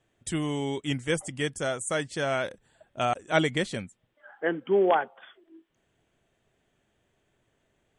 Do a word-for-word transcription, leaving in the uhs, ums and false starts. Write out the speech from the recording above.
to investigate uh, such uh, uh, allegations. And do what?